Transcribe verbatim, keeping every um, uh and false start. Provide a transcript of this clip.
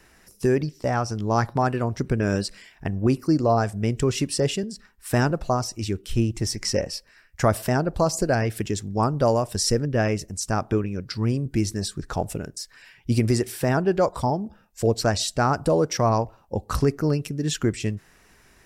thirty thousand like-minded entrepreneurs, and weekly live mentorship sessions, Foundr Plus is your key to success. Try Foundr Plus today for just one dollar for seven days and start building your dream business with confidence. You can visit foundr.com forward slash start dollar trial or click the link in the description.